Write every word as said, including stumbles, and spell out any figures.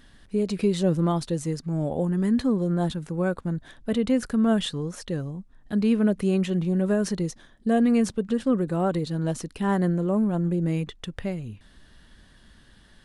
The education of the masters is more ornamental than that of the workman, but it is commercial still, and even at the ancient universities, learning is but little regarded unless it can in the long run be made to pay.